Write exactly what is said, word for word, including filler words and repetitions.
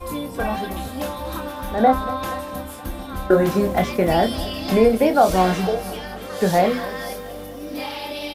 Mehmet d'origine ashkénaze, mais élevé par un juif turel.